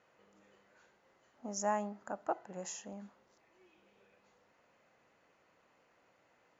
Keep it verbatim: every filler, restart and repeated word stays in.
зайка попляши